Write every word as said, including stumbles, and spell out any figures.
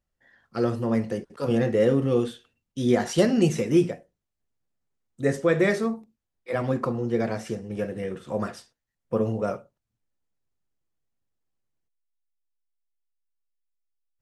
a los noventa y cinco millones de euros y a cien ni se diga. Después de eso, era muy común llegar a cien millones de euros o más por un jugador.